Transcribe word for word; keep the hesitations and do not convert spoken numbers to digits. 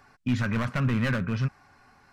y saqué bastante dinero, incluso